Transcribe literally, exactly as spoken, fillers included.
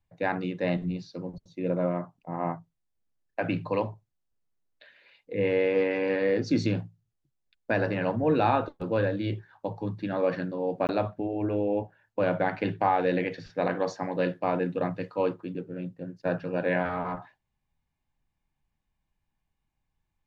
anni di tennis, considerata da, da piccolo. E, sì, sì, poi alla fine l'ho mollato, poi da lì ho continuato facendo pallavolo, poi vabbè, anche il padel, che c'è stata la grossa moda del padel durante il Covid, quindi ovviamente ho iniziato a giocare a